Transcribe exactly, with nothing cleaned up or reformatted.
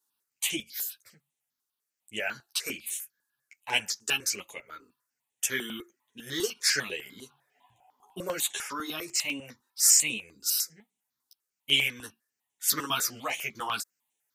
teeth. Yeah, teeth. And dental equipment. To literally almost creating scenes mm-hmm. in some of the most recognised